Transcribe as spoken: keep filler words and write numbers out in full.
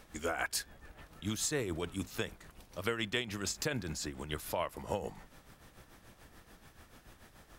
That. You say what you think. A very dangerous tendency when you're far from home.